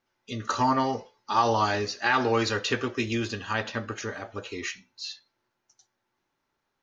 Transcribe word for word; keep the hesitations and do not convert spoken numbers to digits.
Inconel alloys are typically used in high temperature applications.